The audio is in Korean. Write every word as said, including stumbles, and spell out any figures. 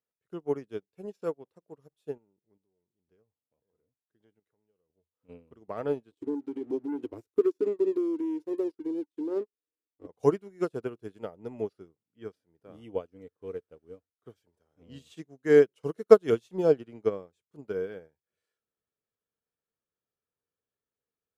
피클볼이 이제 테니스하고 탁구를 합친 운동인데요. 굉장히 좀 격렬하고 음. 그리고 많은 이제 직원들이 뭐 물론 이제 마스크를 쓰는 분들이 상당수긴 했지만 어, 거리두기가 제대로 되지는 않는 모습이었습니다. 이 와중에 그걸 했다고요? 그렇습니다. 음. 이 시국에 저렇게까지 열심히 할 일인가 싶은데